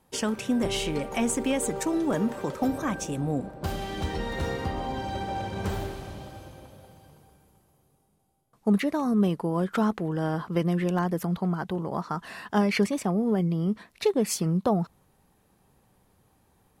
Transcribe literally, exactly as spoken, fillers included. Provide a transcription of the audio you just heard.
收听的是 S B S 中文普通话节目。我们知道美国抓捕了委内瑞拉的总统马杜罗哈，呃，首先想问问您这个行动。